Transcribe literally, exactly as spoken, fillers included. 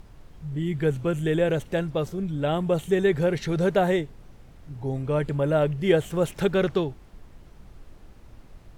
मी गजबजलेल्या रस्त्यांपासून लांब असलेले घर शोधत आहे. गोंगाट मला अगदी अस्वस्थ करतो.